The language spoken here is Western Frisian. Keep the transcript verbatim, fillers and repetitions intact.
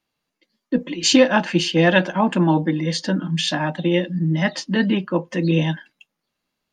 De plysje advisearret automobilisten om saterdei net de dyk op te gean.